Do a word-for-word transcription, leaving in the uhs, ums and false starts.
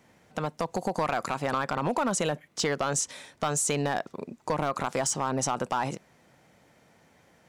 välttämättä ole koko koreografian aikana mukana sillä cheer-tanssin koreografiassa, vaan ne saatetaan